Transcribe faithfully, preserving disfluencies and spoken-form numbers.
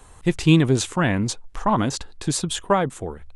Fifteen of his friends promised to subscribe for it.